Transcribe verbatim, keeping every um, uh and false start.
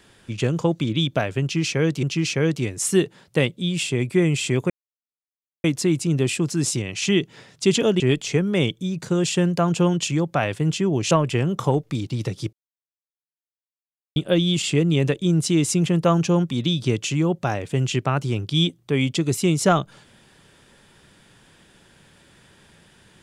人口比例百分之十二点之十二点四，但医学院学会最近的数字显示，截至二零年，全美医科生当中只有百分之五十到人口比例的一半。二零二一学年的应届新生当中，比例也只有百分之八点一。对于这个现象，